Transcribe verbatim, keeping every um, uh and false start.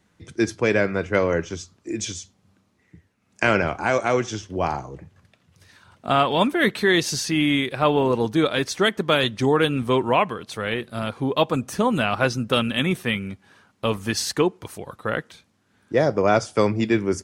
it's played out in the trailer. It's just, it's just, I don't know. I, I was just wowed. Uh, well, I'm very curious to see how well it'll do. It's directed by Jordan Vogt-Roberts, right? Uh, who up until now hasn't done anything of this scope before, correct? Yeah, the last film he did was